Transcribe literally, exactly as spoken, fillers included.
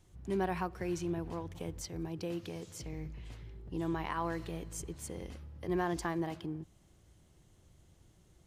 No matter how crazy my world gets, or my day gets, or, you know, my hour gets, it's a, an amount of time that I can